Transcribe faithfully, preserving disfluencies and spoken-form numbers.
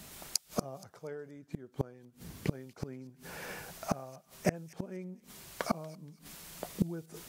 uh, a clarity to your playing, playing clean, uh, and playing um, with